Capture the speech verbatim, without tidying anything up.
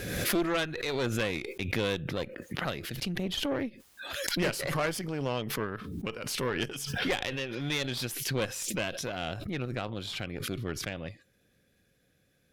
Food Run, it was a, a good, like, probably fifteen-page story. Yeah, surprisingly long for what that story is. Yeah, and then in the end, it's just the twist that, uh, you know, the goblin was just trying to get food for his family.